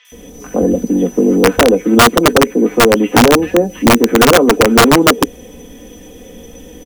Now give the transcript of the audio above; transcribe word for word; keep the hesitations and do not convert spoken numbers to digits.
para la asignación universal. La asignación me parece que fue alucinante y hay que celebrarlo. Cuando algunos